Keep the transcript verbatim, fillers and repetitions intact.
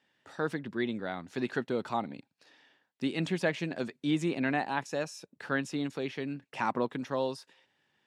perfect breeding ground for the crypto economy. The intersection of easy internet access, currency inflation, capital controls,